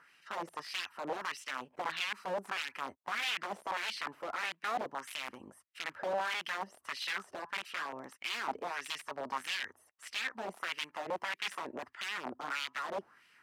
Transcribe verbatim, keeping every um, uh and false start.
Place the shop for Mother's Day. The Hair Foods Market. Buy a destination for unbeatable savings. From pre-order gifts to show-stopping flowers and irresistible desserts. Start by saving thirty-five percent with Prime on our body